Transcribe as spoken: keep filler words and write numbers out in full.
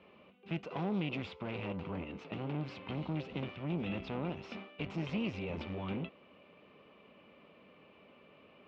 Fits all major spray head brands and removes sprinklers in three minutes or less. It's as easy as one,